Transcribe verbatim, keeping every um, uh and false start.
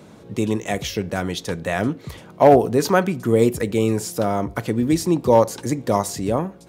dealing extra damage to them. Oh, this might be great against um okay, we recently got, is it Garcia?